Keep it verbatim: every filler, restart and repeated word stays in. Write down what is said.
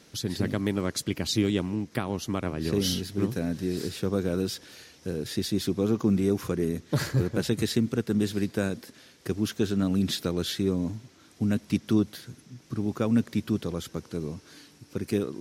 sense sí. cap mena d'explicació i amb un caos meravellós. Sí, és veritat, no? I això a vegades... Eh, sí, sí, suposo que un dia ho faré. El que passa que sempre també és veritat que busques en la instal·lació una actitud, provocar una actitud a l'espectador, perquè